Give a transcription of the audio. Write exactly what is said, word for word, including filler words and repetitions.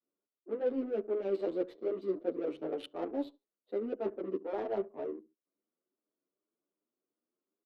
Una línia que uneix els extrems inferiors de les cordes seria perpendicular al coll.